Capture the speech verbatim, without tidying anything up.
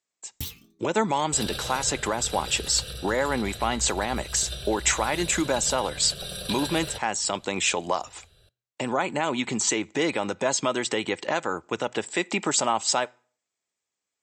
Whether mom's into classic dress watches, rare and refined ceramics, or tried and true bestsellers, Movement has something she'll love. And right now you can save big on the best Mother's Day gift ever with up to fifty percent off site